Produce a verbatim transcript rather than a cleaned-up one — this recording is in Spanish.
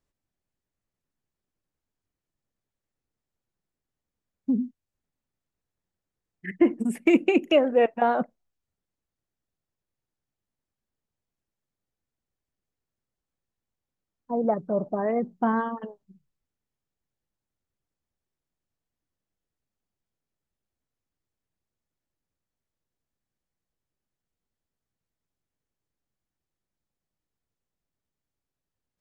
Sí, es verdad. Ay, la torta de pan.